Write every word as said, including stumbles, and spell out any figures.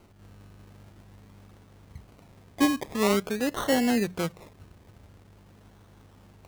пинк флойд лекция на ютуб.